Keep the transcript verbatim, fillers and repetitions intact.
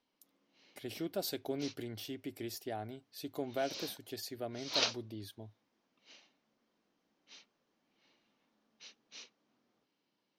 Cresciuta secondo i principi cristiani, si converte successivamente al buddismo.